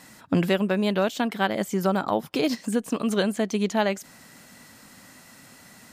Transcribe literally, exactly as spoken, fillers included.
Und während bei mir in Deutschland gerade erst die Sonne aufgeht, sitzen unsere Inside Digital Experten